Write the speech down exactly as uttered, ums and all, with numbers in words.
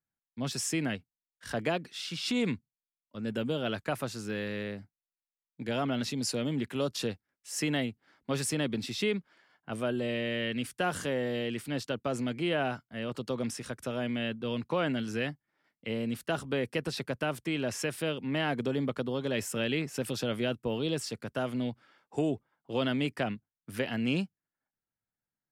משה סיני, חגג שישים. עוד נדבר על הכפה שזה גרם לאנשים מסוימים לקלוט שסיני, משה סיני בן שישים, אבל uh, נפתח uh, לפני שטלפז מגיע, uh, אוטוטו גם שיחה קצרה עם uh, דורון כהן על זה, uh, נפתח בקטע שכתבתי לספר מאה הגדולים בכדורגל הישראלי, ספר של אביעד פאורילס, שכתבנו הוא, רון עמיקם ואני,